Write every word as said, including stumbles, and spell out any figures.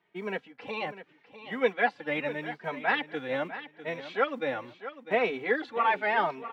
Even if you can't, you investigate and then you come back to them and show them, hey, here's what I found.